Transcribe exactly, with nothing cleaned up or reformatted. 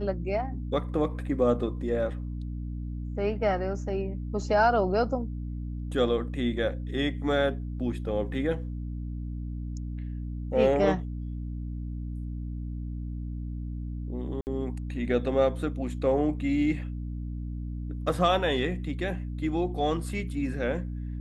लग गया है। वक्त वक्त की बात होती है यार। सही कह रहे हो, सही है, होशियार हो गए हो तुम। चलो ठीक है, एक मैं पूछता हूँ अब, ठीक है? ठीक है ठीक है, तो मैं आपसे पूछता हूँ कि आसान है ये, ठीक है, कि वो कौन सी चीज है